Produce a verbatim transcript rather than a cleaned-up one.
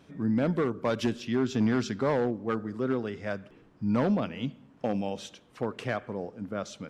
Remember budgets years and years ago where we literally had no money almost for capital investment.